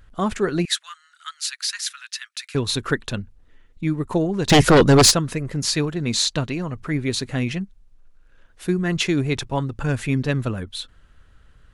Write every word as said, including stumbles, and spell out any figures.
After at least one unsuccessful attempt to kill Sir Crichton, you recall that he thought there was something concealed in his study on a previous occasion? Fu Manchu hit upon the perfumed envelopes.